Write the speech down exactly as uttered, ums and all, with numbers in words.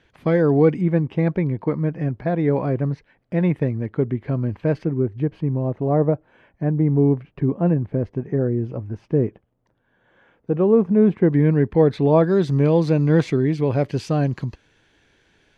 Firewood, even camping equipment and patio items, anything that could become infested with gypsy moth larvae and be moved to uninfested areas of the state. The Duluth News Tribune reports loggers, mills, and nurseries will have to sign comp-